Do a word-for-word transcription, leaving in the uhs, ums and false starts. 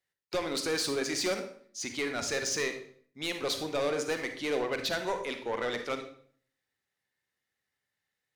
Tomen ustedes su decisión si quieren hacerse miembros fundadores de Me Quiero Volver Chango, el correo electrónico.